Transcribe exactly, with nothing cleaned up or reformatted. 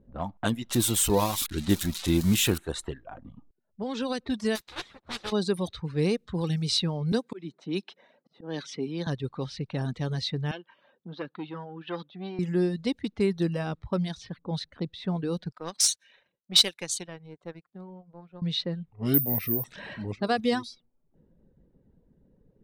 président. Invité ce soir, le député Michel Castellani. Bonjour à toutes et à tous, je suis heureuse de vous retrouver pour l'émission Nos Politiques sur R C I, Radio Corsica International. Nous accueillons aujourd'hui le député de la première circonscription de Haute-Corse. Michel Castellani est avec nous. Bonjour Michel. Oui, bonjour. bonjour Ça va bien ?